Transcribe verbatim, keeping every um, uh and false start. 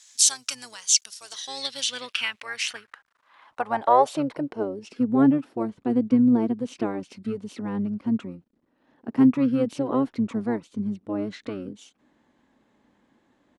sunk in the west before the whole of his little camp were asleep. But when all seemed composed, he wandered forth by the dim light of the stars to view the surrounding country, a country he had so often traversed in his boyish days.